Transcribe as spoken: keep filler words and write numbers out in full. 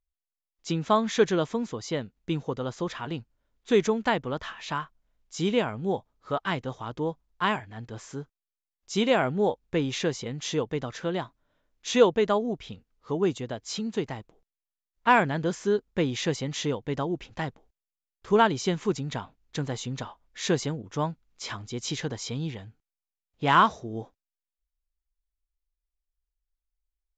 警方设置了封锁线，并获得了搜查令，最终逮捕了塔莎、吉列尔莫和爱德华多·埃尔南德斯。吉列尔莫被以涉嫌持有被盗车辆、持有被盗物品和未决的轻罪逮捕，埃尔南德斯被以涉嫌持有被盗物品逮捕。图拉里县副警长正在寻找涉嫌武装抢劫汽车的嫌疑人。雅虎。